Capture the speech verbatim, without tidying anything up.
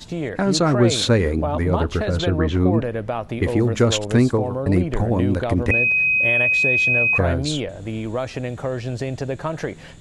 As I was saying, the other professor resumed, if you'll just think over any poem that contains annexation of Crimea, the Russian incursions into the country,